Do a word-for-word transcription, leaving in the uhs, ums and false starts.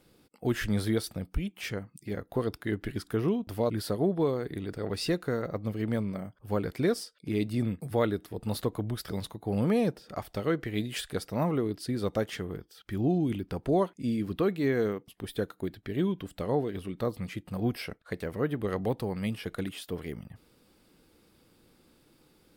Очень известная притча, я коротко ее перескажу. Два лесоруба или дровосека одновременно валят лес, и один валит вот настолько быстро, насколько он умеет, а второй периодически останавливается и затачивает пилу или топор, и в итоге спустя какой-то период у второго результат значительно лучше, хотя вроде бы работал он меньшее количество времени.